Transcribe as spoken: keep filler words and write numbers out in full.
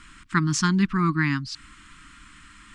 from the Sunday programs.